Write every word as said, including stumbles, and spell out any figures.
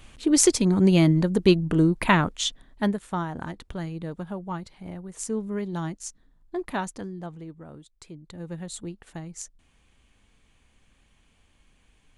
She was sitting on the end of the big blue couch, and the firelight played over her white hair with silvery lights and cast a lovely rose tint over her sweet face.